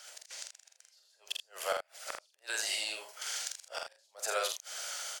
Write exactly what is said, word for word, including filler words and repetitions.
se você observar as perdas de rio, uh, materiais